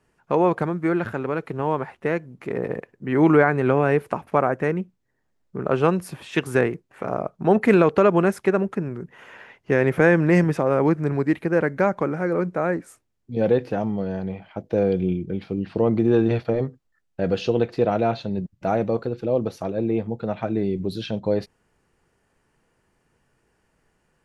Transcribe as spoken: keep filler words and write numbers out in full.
هو كمان بيقول لك خلي بالك ان هو محتاج، آه، بيقولوا يعني اللي هو هيفتح فرع تاني من الاجانس في الشيخ زايد، فممكن لو طلبوا ناس كده ممكن يعني فاهم نهمس على ودن المدير كده يرجعك ولا حاجه لو انت عايز. يا ريت يا عم، يعني حتى ال- الف- الفروع الجديدة دي فاهم، هيبقى الشغل كتير عليه عشان الدعاية بقى وكده في الأول، بس على الأقل إيه ممكن ألحق لي بوزيشن كويس.